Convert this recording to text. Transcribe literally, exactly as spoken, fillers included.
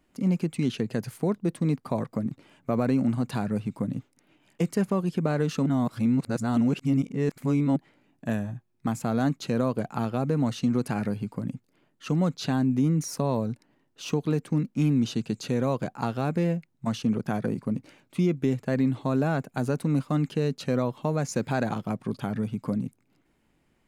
اینه که توی شرکت فورد بتونید کار کنید و برای اونها طراحی کنید. اتفاقی که برای شما خیلی متضمن یعنی اتفاقی مثلا چراغ عقب ماشین رو طراحی کنید. شما چندین سال شغلتون این میشه که چراغ عقب ماشین رو طراحی کنید. توی بهترین حالت ازتون میخوان که چراغ‌ها و سپر عقب رو طراحی کنید.